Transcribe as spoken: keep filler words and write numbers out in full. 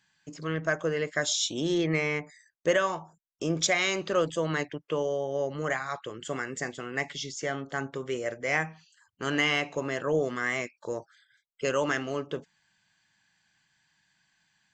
tipo nel Parco delle Cascine, però in centro, insomma, è tutto murato, insomma, nel senso non è che ci sia un tanto verde, eh? Non è come Roma, ecco, che Roma è molto